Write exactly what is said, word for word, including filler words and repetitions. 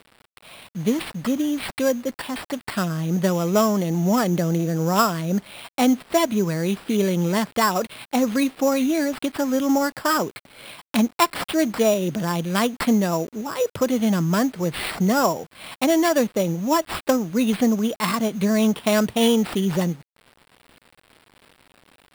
This ditty stood the test of time, though alone and one don't even rhyme, and February, feeling left out, every four years gets a little more clout. An extra day, but I'd like to know, why put it in a month with snow? And another thing, what's the reason we add it during campaign season?